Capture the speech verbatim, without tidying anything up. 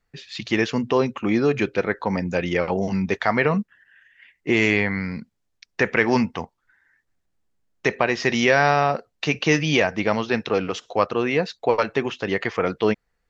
Si quieres un todo incluido, yo te recomendaría un Decameron. Em, Te pregunto, ¿te parecería qué, qué día, digamos, dentro de los cuatro días, cuál te gustaría que fuera el todo?